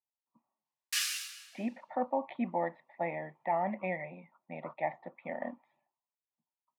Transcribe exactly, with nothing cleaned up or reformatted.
Deep Purple keyboards player Don Airey made a guest appearance.